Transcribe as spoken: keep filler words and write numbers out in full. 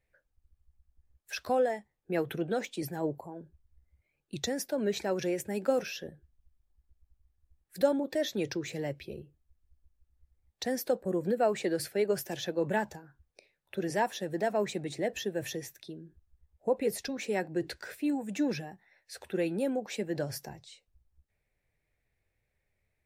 W szkole miał trudności z nauką i często myślał, że jest najgorszy. W domu też nie czuł się lepiej. Często porównywał się do swojego starszego brata, który zawsze wydawał się być lepszy we wszystkim. Chłopiec czuł się, jakby tkwił w dziurze, z której nie mógł się wydostać.